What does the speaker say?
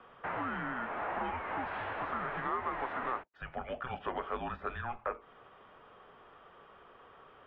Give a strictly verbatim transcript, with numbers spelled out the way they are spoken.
pues se retiraron a almacenar. Se informó que los trabajadores salieron a